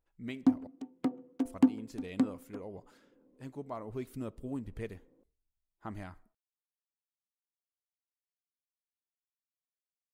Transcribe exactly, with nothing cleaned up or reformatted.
mængder fra det ene til det andet og flytte over. Han kunne bare overhovedet ikke finde ud af at bruge en pipette. Ham her.